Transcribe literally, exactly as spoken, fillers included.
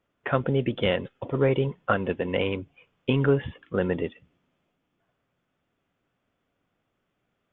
The company began operating under the name Inglis Limited.